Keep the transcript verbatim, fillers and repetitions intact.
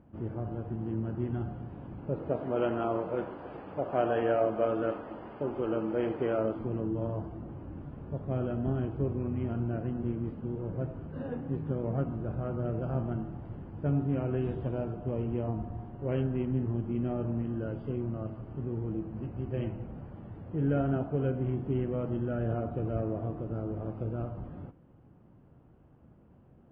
في حفلة بالمدينة فاستقبلنا وحد فقال يا أبا ذر قلت لبيك يا رسول الله فقال ما يسرني أن عندي مثل أحد مثل أحد هذا ذهبا تمضي علي ثلاثة أيام وعندي منه دينار إلا شيء أرسله للدين إلا أن أقول به في عباد الله هكذا وهكذا وهكذا